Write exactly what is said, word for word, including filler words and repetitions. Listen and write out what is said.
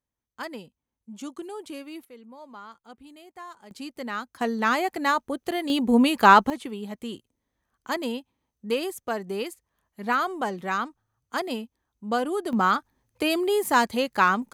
અને જુગનૂ જેવી ફિલ્મોમાં અભિનેતા અજિતના ખલનાયકના પુત્રની ભૂમિકા ભજવી હતી અને દેસ પરદેસ, રામ બલરામ અને બરૂદમાં તેમની સાથે કામ